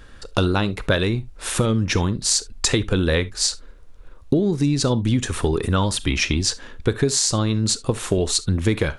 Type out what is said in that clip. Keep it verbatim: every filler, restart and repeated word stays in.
a lank belly, firm joints, taper legs. All these are beautiful in our species because signs of force and vigour.